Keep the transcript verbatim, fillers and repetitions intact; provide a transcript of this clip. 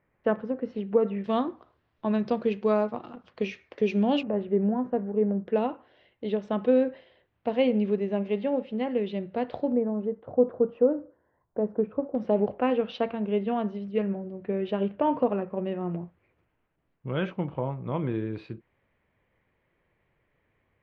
J'ai l'impression que si je bois du vin, en même temps que je bois, enfin, que je, que je mange, bah, je vais moins savourer mon plat. Et genre, c'est un peu pareil au niveau des ingrédients. Au final, euh, j'aime pas trop mélanger trop trop de choses parce que je trouve qu'on savoure pas genre chaque ingrédient individuellement. Donc, euh, j'arrive pas encore là, mes vins, moi. Ouais, je comprends. Non, mais c'est